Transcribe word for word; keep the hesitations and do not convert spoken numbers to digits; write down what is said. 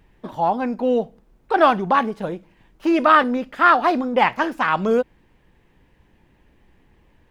ขอเงินกูก็นอนอยู่บ้านเฉยๆที่บ้านมีข้าวให้มึงแดกทั้งสามมื้อ